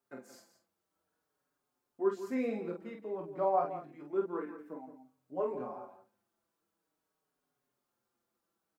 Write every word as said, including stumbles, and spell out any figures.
We're seeing the people of God need to be liberated from one God